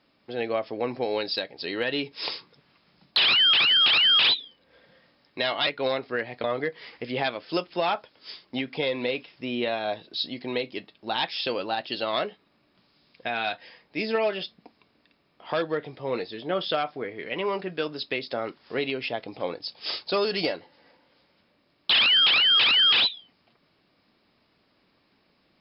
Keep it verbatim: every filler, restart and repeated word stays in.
I'm going to go out for one point one seconds. Are you ready? Now I go on for a heck longer. If you have a flip-flop, you can make the uh, you can make it latch so it latches on. Uh, these are all just hardware components. There's no software here. Anyone could build this based on Radio Shack components. So I'll do it again.